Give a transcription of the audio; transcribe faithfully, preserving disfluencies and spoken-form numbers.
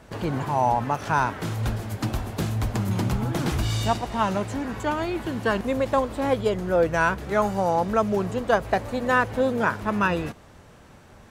กลิ่นหอมอะค่ะรับประทานแล้วชื่นใจชื่นใจนี่ไม่ต้องแช่เย็นเลยนะยังหอมละมุนชื่นใจแต่ที่น่าทึ่งอะทำไม